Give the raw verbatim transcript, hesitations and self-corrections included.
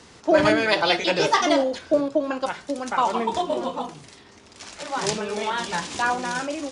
ไม่ไม่ไม่อะไรกระเดิดพุงพุงมันกับพุงมันป่องมันรู้มากนะเดานะไม่ได้รู้